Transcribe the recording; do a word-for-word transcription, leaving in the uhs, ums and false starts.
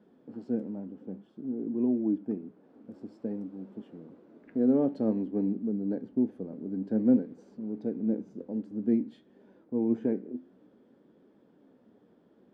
of a certain amount of fish. It will always be a sustainable fishery. Yeah, there are times when, when the nets will fill up within ten minutes, and we'll take the nets onto the beach where we'll shake them.